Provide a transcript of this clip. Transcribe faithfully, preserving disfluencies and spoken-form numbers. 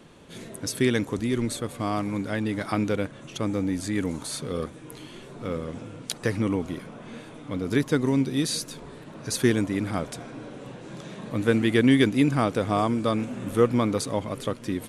Es fehlen Kodierungsverfahren und einige andere Standardisierungstechnologien. Und der dritte Grund ist, es fehlen die Inhalte. Und wenn wir genügend Inhalte haben, dann wird man das auch attraktiv